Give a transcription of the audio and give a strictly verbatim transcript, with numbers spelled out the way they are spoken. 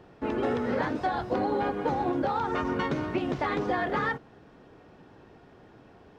noranta-u punt dos, vint anys de ràdio.